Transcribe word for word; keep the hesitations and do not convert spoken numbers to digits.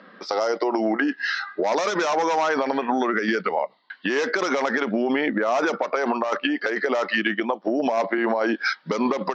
സഹായത്തോടുകൂടി വളരെ വ്യാപകമായി നടന്നിട്ടുള്ള ഒരു കയ്യേറ്റമാണ്. ഏക്കർ കണക്കിന് ഭൂമി വ്യാജ പട്ടയമുണ്ടാക്കി കൈക്കലാക്കിയിരിക്കുന്ന ഭൂമാഫിയയുമായി ബന്ധപ്പെട്ട്